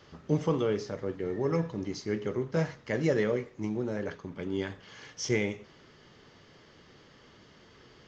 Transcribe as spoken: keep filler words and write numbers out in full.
Un fondo de desarrollo de vuelo con dieciocho rutas que a día de hoy ninguna de las compañías se